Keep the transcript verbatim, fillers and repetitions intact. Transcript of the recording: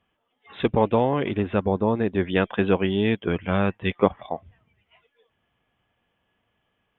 Cependant, il les abandonne et devient trésorier de la des corps francs.